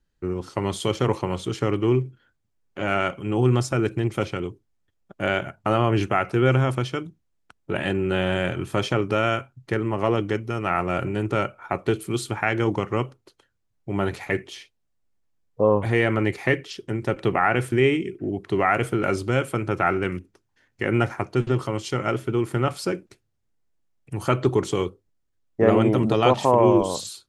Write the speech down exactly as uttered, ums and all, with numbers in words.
ال خمستاشر و خمستاشر دول، آه نقول مثلا الاتنين فشلوا. آه انا مش بعتبرها فشل، لان آه الفشل ده كلمة غلط جدا على ان انت حطيت فلوس في حاجة وجربت وما نجحتش. اه. هي ما نجحتش، انت بتبقى عارف ليه وبتبقى عارف الاسباب، فانت اتعلمت. كأنك حطيت ال خمستاشر ألف دول في نفسك وخدت كورسات. لو انت يعني مطلعتش بصراحة فلوس.